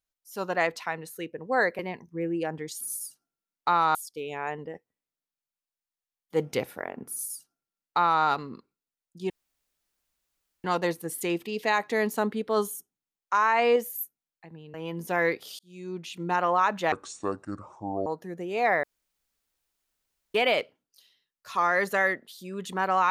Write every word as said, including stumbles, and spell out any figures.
so that I have time to sleep and work. I didn't really understand the difference. Um, you know, there's the safety factor in some people's eyes. I mean, planes are huge metal objects that get hurled through the air. Get it? Cars are huge metal objects.